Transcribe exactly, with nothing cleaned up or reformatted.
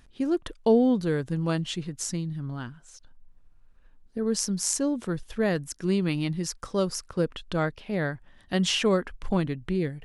He looked older than when she had seen him last. There were some silver threads gleaming in his close-clipped dark hair and short, pointed beard.